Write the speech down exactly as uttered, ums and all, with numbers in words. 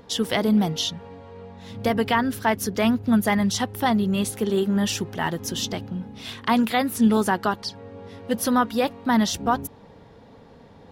schuf er den Menschen. Der begann, frei zu denken und seinen Schöpfer in die nächstgelegene Schublade zu stecken. Ein grenzenloser Gott wird zum Objekt meines Spotts